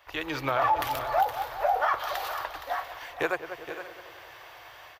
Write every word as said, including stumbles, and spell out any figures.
Я не знаю. Я так...